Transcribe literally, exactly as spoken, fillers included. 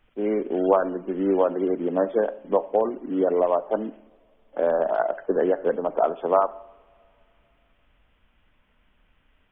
waa la jabiyey waa laga eriyey meesha boqol iyo labaatan askari ayaa ka dhimatay al-shabaab